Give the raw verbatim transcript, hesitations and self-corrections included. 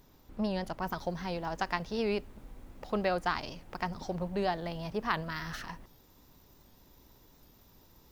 มีเงินจากประกันสังคมไทยอยู่แล้วจากการที่คุณเบลจ่ายประกันสังคมทุกเดือนอะไรเงี้ยที่ผ่านมาค่ะ